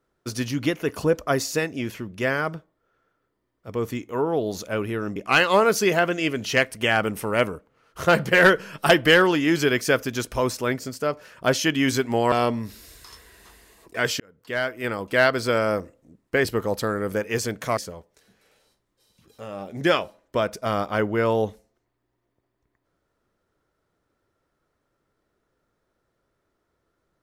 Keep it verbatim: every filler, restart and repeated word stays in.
Did you get the clip I sent you through Gab about the Earls out here in B? I honestly haven't even checked Gab in forever. I bar I barely use it except to just post links and stuff. I should use it more. Um, I should. Gab, you know, Gab is a Facebook alternative that isn't cost. So, uh, no, but uh, I will.